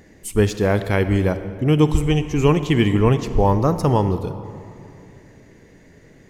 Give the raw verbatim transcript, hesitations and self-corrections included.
otuz beş değer kaybıyla günü dokuz bin üç yüz on iki virgül on iki puandan tamamladı.